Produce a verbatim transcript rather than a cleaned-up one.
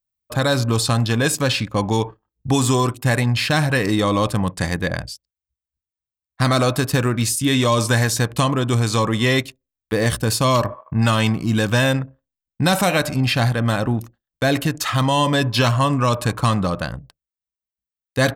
تر از لس آنجلس و شیکاگو بزرگترین شهر ایالات متحده است. حملات تروریستی یازده سپتامبر دو هزار و یک به اختصار ناین الیون نه فقط این شهر معروف بلکه تمام جهان را تکان دادند. در